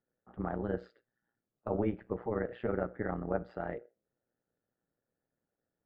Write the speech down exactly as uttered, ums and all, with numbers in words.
to my list a week before it showed up here on the website.